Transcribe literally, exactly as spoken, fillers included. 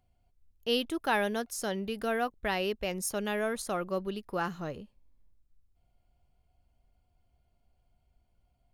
এইটো কাৰণত চণ্ডীগড়ক প্ৰায়ে পেঞ্চনাৰৰ স্বৰ্গ বুলি কোৱা হয়।